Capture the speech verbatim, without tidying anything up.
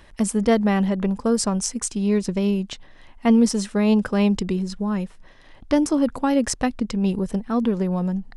as the dead man had been close on sixty years of age, and Missus Vrain claimed to be his wife, Denzil had quite expected to meet with an elderly woman,